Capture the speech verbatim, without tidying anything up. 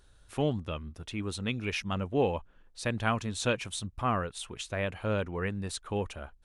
informed them that he was an English man-of-war sent out in search of some pirates which they had heard were in this quarter.